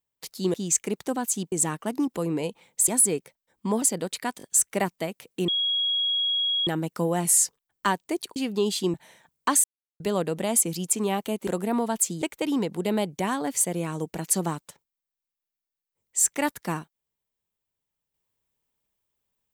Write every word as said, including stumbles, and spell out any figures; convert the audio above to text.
Tím skriptovací základní pojmy s jazyk mohl se dočkat zkratek i na macOS. A teď uživnějším asi bylo dobré si říci nějaké ty programovací, se kterými budeme dále v seriálu pracovat. Zkratka.